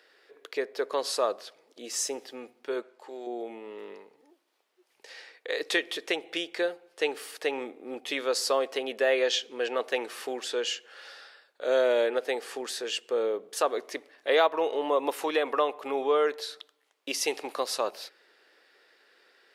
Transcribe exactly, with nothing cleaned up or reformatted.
porque estou cansado e sinto-me pouco... Tenho pica, tenho, tenho motivação e tenho ideias, mas não tenho forças... Uh, não tenho forças para... Sabe, tipo, aí abro uma, uma folha em branco no Word e sinto-me cansado.